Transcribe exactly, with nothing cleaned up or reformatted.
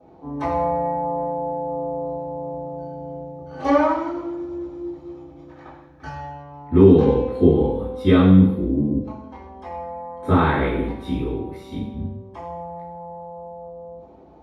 落魄江湖再酒行。